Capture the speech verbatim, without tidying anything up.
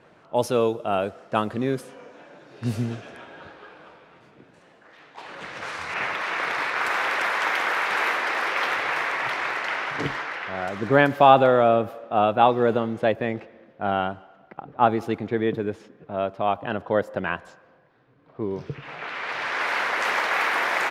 Also, uh, Don Knuth. uh, the grandfather of, of algorithms, I think, uh, obviously contributed to this uh, talk, and of course to Mats, who